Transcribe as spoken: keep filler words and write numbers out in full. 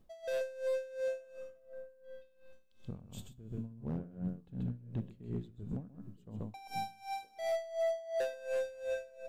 So just a bit more wet and the keys a bit more. So